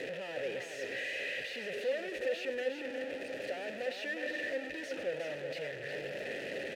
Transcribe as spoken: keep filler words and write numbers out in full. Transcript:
hobbies. She's a film fisherman, dog musher, and Peace Corps volunteer.